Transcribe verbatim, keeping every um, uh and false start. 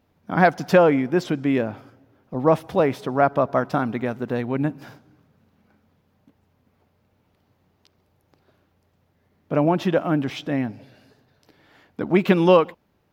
I have to tell you, this would be a, a rough place to wrap up our time together today, wouldn't it? But I want you to understand that we can look